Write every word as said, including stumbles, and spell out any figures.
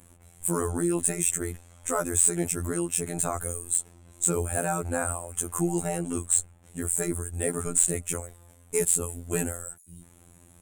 For a real taste treat, try their signature grilled chicken tacos. So head out now to Cool Hand Luke's, your favorite neighborhood steak joint. It's a winner.